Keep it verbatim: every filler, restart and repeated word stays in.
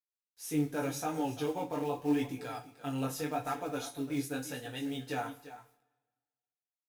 S'interessà molt jove per la política, en la seva etapa d'estudis d'ensenyament mitjà.